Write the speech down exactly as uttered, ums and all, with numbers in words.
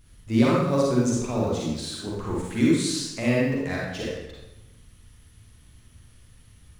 The young husband's apologies were profuse and abject.